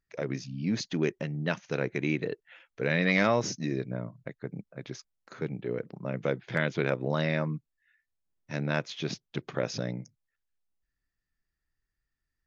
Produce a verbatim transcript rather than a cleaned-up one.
I was used to it enough that I could eat it. But anything else, yeah, no, I couldn't. I just couldn't do it. My, my parents would have lamb, and that's just depressing.